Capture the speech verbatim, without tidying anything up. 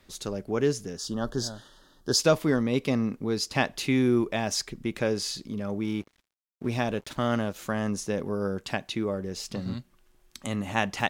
to like, what is this? You know, because yeah. the stuff we were making was tattoo-esque because, you know, we we had a ton of friends that were tattoo artists and mm-hmm. and had ta-